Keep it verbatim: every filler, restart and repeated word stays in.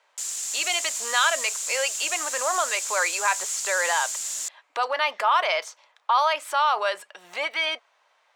Even if it's not a McFlurry, like, even with a normal McFlurry, you have to stir it up. But when I got it, all I saw was vivid